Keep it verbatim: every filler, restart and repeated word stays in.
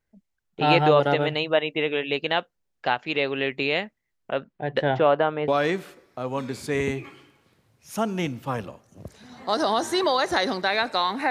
ठीक हाँ है, हाँ दो हफ्ते में बराबर। नहीं बनी थी रेगुलर, लेकिन अब काफी रेगुलरिटी है। अब अच्छा। चौदह में। Wife, I want to say 新年快樂。我同我師母一齊同大家講